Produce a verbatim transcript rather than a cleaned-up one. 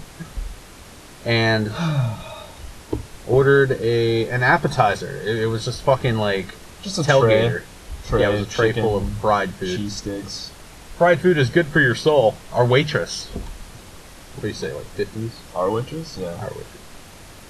and ordered a an appetizer. It, it was just fucking like just a tailgater. Tray. Yeah, it was a tray full of fried food. Cheese sticks. Fried food is good for your soul. Our waitress. What do you say, like fifties? Our waitress? Yeah. Our waitress.